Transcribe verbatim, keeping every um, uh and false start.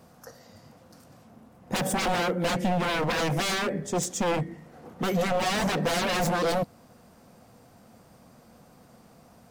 Perhaps while you're making your way there, just to let you know that Dan, as we